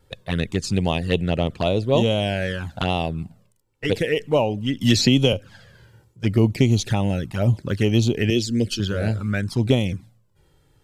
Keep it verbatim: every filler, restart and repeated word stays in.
and it gets into my head and I don't play as well. Yeah, yeah. Um, it, but, it, well, you, you see the the good kickers can't let it go. Like it is, it is much as a, yeah. a mental game.